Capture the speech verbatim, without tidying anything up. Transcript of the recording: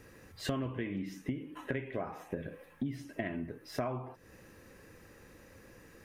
Sono previsti tre cluster: East End, South